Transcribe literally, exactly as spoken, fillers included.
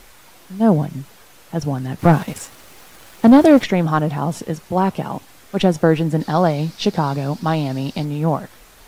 No one has won that prize. Another extreme haunted house is Blackout, which has versions in L A, Chicago, Miami, and New York.